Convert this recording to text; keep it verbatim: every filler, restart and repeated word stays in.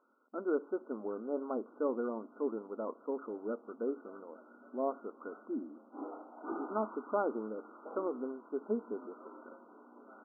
Under a system where men might sell their own children without social reprobation or loss of prestige, it is not surprising that some of them should hate such a system.